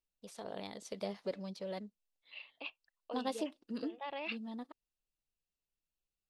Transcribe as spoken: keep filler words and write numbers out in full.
Isolnya sudah bermunculan. Eh, oh iya, Makasih. Mm-mm. bentar ya. Gimana, Kak?